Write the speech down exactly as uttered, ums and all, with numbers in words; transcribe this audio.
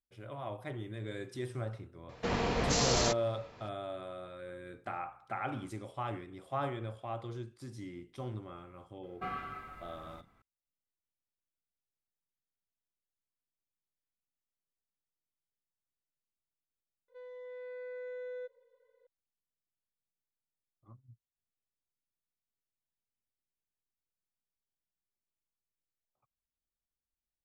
是哇，我看你那个接触还挺多。这个呃，打打理这个花园，你花园的花都是自己种的吗？然后呃，